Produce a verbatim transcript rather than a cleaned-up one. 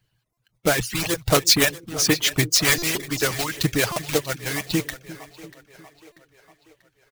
Bei vielen Patienten sind spezielle, wiederholte Behandlungen nötig.